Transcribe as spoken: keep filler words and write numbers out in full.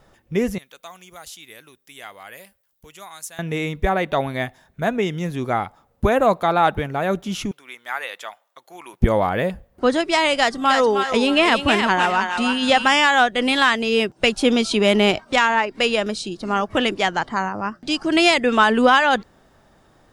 နေ့စဉ်တစ်သောင်းနီးပါးရှိတယ်လို့သိရပါတယ်ဗိုလ်ချုပ်အောင်ဆန်းနေအိမ်ပြလိုက်တာဝန်ခံမတ်မေမြင့်စုကပွဲတော်ကာလအတွင်းလာရောက်ကြည့်ရှုသူတွေများတဲ့အကြောင်းအခုလိုပြောပါတယ်ဗိုလ်ချုပ်ပြတဲ့ကကျမတို့အရင်ကဖွင့်ထားတာပါဒီရက်ပိုင်းကတော့တနင်္လာနေ့ပိတ်ချင်းမရှိဘဲနဲ့ပြလိုက်ပိတ်ရမရှိကျမတို့ဖွင့်လင့်ပြသထားတာပါဒီခုနှစ်ရက်အတွင်းမှာလူကတော့